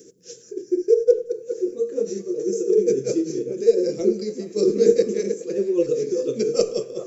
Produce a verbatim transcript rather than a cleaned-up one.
What kind of people are we serving in the gym? They're hungry people, man. It's like, no.